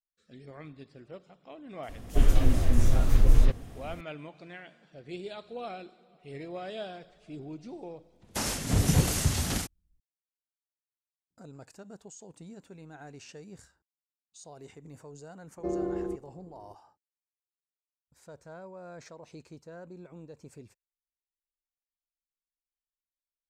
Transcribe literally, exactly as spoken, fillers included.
اللي هو عمدة الفقه قول واحد. وأما المقنع ففيه أقوال، فيه روايات، فيه وجوه. المكتبة الصوتية لمعالي الشيخ صالح بن فوزان الفوزان حفظه الله. فتاوى شرح كتاب العمدة في الفقه.